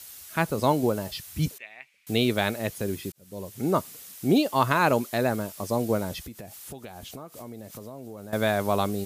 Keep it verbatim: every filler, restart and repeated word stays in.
Hát az angolnál spite néven egyszerűsített dolog. Na, mi a három eleme az angolnál spite fogásnak, aminek az angol neve valami